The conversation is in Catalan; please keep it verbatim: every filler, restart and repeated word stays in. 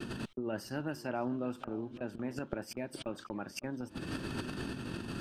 La seda serà un dels productes més apreciats pels comerciants estrangers.